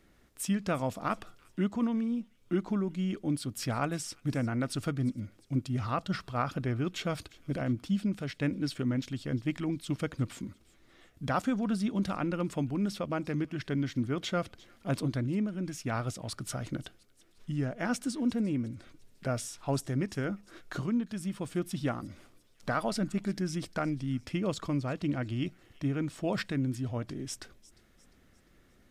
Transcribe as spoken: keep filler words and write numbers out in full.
zielt darauf ab, Ökonomie, Ökologie und Soziales miteinander zu verbinden und die harte Sprache der Wirtschaft mit einem tiefen Verständnis für menschliche Entwicklung zu verknüpfen. Dafür wurde sie unter anderem vom Bundesverband der mittelständischen Wirtschaft als Unternehmerin des Jahres ausgezeichnet. Ihr erstes Unternehmen, das Haus der Mitte, gründete sie vor vierzig Jahren. Daraus entwickelte sich dann die Theos Consulting A G, deren Vorständin sie heute ist.